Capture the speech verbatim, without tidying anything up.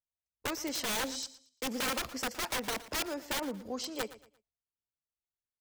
au séchage et vous allez voir que cette fois elle va pas me faire le brushing avec